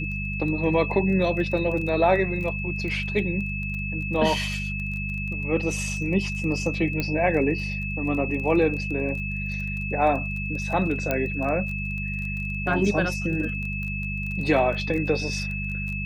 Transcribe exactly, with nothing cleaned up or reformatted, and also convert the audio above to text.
Da müssen wir mal gucken, ob ich dann noch in der Lage bin, noch gut zu stricken. Und noch wird es nichts, und das ist natürlich ein bisschen ärgerlich, wenn man da die Wolle ein bisschen, ja, misshandelt, sage ich mal. Ja, lieber das. Ja, ich denke, das ist